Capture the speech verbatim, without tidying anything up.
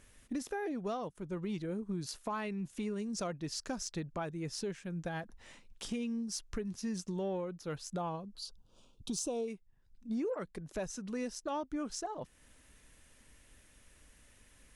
It is very well for the reader whose fine feelings are disgusted by the assertion that kings, princes, lords are snobs, to say, "You are confessedly a snob yourself."